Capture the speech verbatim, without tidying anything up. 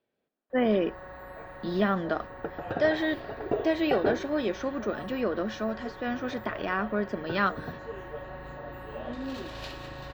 对，一样的，但是但是有的时候也说不准，就有的时候它虽然说是打压或者怎么样，